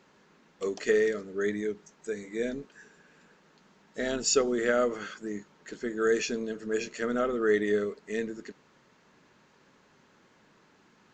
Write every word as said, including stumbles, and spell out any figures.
OK on the radio thing again. And so we have the configuration information coming out of the radio into the